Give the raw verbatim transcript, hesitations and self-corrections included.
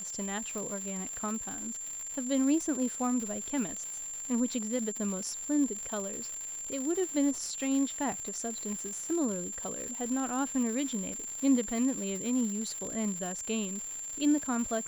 to natural organic compounds have been recently formed by chemists, and which exhibit the most splendid colors, it would have been a strange fact if substances similarly colored had not often originated, independently of any useful end thus gained, in the complex